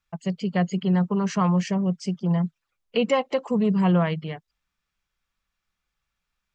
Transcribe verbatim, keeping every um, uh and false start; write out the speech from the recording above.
আচ্ছা, ঠিক আছে কিনা, কোনো সমস্যা হচ্ছে কিনা। এটা একটা খুবই ভালো আইডিয়া।